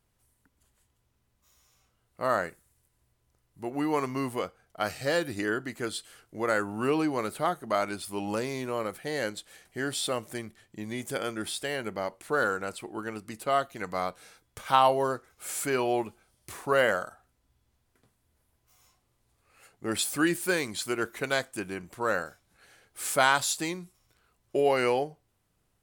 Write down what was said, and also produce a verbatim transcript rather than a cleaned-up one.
All right. But we want to move a, ahead here because what I really want to talk about is the laying on of hands. Here's something you need to understand about prayer, and that's what we're going to be talking about. Power-filled prayer. There's three things that are connected in prayer: fasting, oil,